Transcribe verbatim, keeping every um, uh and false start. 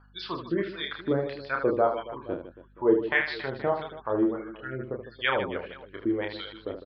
This will briefly explain to sample Java content to a text and content party when returning from its yellow mission, if we may so express.